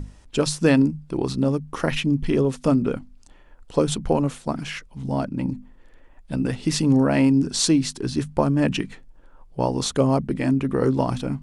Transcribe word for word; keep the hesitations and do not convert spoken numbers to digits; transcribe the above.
Just then there was another crashing peal of thunder, close upon a flash of lightning, and the hissing rain ceased as if by magic, while the sky began to grow lighter.